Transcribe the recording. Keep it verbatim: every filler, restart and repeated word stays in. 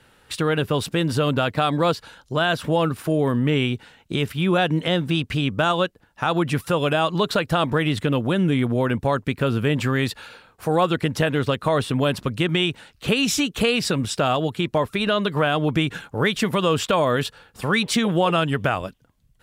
N F L Spin Zone dot com. Russ, last one for me. If you had an M V P ballot, how would you fill it out? Looks like Tom Brady's going to win the award in part because of injuries for other contenders like Carson Wentz. But give me Casey Kasem style. We'll keep our feet on the ground. We'll be reaching for those stars. Three, two, one on your ballot.